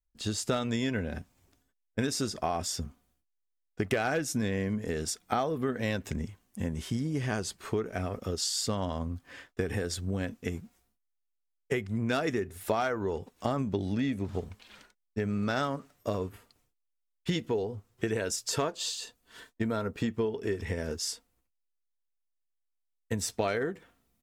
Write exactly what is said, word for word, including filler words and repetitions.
just on the internet. And this is awesome. The guy's name is Oliver Anthony, and he has put out a song that has went a ignited viral, unbelievable. The amount of people it has touched, the amount of people it has inspired,